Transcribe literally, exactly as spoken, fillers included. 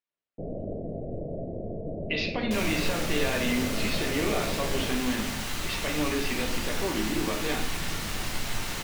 Espainol izateari utzi zeniola azaldu zenuen, espainolez idatzitako liburu batean.